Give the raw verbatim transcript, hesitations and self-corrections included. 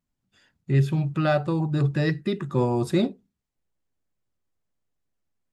Es un plato de ustedes típico, ¿sí?